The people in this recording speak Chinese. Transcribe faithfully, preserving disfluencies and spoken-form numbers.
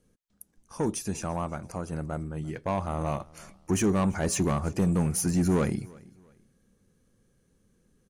后期的小马版套件的版本也包含了不锈钢排气管和电动司机座椅。